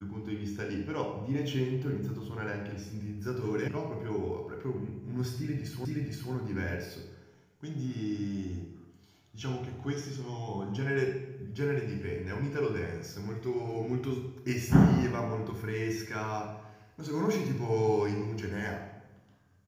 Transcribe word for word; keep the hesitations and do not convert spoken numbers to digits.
dal punto di vista lì, però di recente ho iniziato a suonare anche il sintetizzatore, però proprio, proprio uno stile di, suono, stile di suono diverso, quindi diciamo che questi sono il genere, il genere dipende, è un italo dance, molto, molto estiva, molto fresca, non so, conosci tipo Inugenea?